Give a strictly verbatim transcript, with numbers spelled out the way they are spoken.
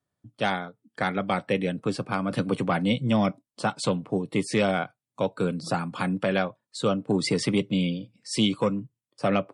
จากการระบาดแต่เดือนพฤษภาคมมาถึงปัจจุบันนี้ยอดสะสมผู้ติดเชื้อก็เกิน สามพัน ไปแล้วส่วนผู้เสียชีวิตนี่สี่คนสำหรับ